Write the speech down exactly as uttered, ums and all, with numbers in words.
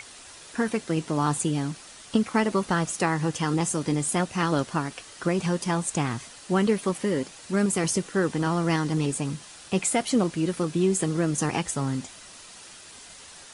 Perfectly Palacio. Incredible five-star hotel nestled in a Sao Paulo park, great hotel staff, wonderful food, rooms are superb and all around amazing. Exceptional beautiful views and rooms are excellent.